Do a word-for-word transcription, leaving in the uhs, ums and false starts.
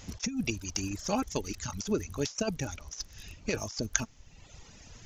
two D V D thoughtfully comes with English subtitles. It also comes